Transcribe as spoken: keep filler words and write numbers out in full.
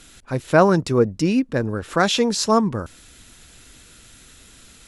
I fell into a deep and refreshing slumber.